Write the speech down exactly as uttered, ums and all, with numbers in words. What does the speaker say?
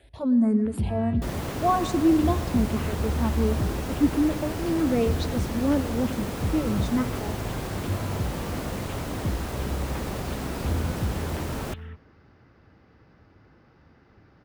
thumbnailless heron. Why should we not make a happy happy if we can only arrange this one little cringe matter?